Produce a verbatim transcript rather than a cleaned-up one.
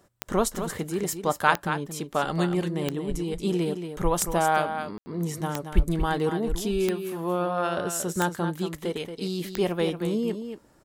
просто, просто выходили с плакатами, типа, типа «Мы мирные люди», или, или просто, просто, не знаю, поднимали, поднимали руки в... со знаком «Виктори». И в первые дни